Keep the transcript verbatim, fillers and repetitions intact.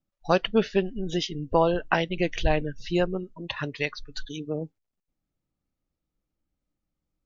Heute befinden sich in Boll einige kleine Firmen und Handwerksbetriebe.